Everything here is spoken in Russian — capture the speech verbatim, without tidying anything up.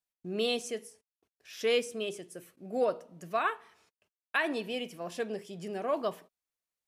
месяц, шесть месяцев, год, два, а не верить в волшебных единорогов